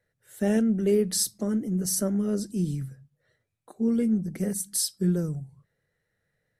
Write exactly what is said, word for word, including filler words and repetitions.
Fan blades spun in the summer's eve, cooling the guests below.